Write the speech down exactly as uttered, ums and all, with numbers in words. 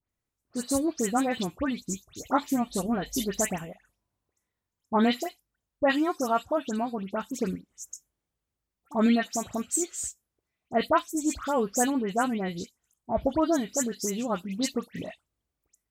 Ce seront ses engagements politiques qui influenceront la suite de sa carrière. En effet, Perriand se rapproche de membres du Parti communiste. En mille neuf cent trente-six, elle participera au Salon des arts ménagers en proposant une salle de séjour à budget populaire.